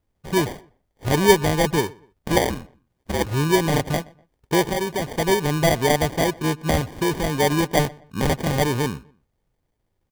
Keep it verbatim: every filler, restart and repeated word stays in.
शीश हरियो गाँगाको प्लान र झुलियो माछा पोखरीका सबैभन्दा व्यावसायिक रूपमा शोषण गरिएका माछाहरू हुन्।